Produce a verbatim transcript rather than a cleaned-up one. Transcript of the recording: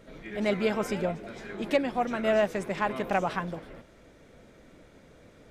en el viejo sillón. Y qué mejor manera de festejar que trabajando.